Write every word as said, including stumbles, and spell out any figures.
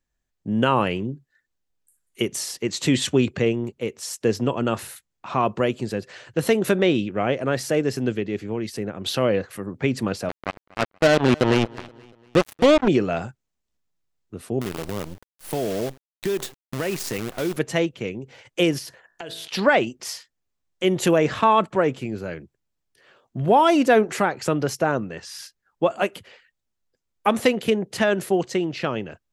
Nine, it's it's too sweeping. It's there's not enough hard braking zones. The thing for me, right, and I say this in the video, if you've already seen it, I'm sorry for repeating myself. I firmly believe the formula, the Formula One for good racing, overtaking, is straight into a hard braking zone. Why don't tracks understand this? What, like, I'm thinking turn fourteen China.